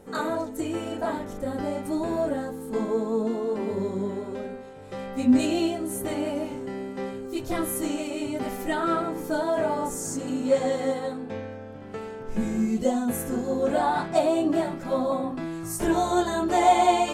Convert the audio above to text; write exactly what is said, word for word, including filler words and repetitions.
alltid vaktade våra får. Vi minns det, vi kan se det framför oss igen. Hur den stora ängeln kom strålande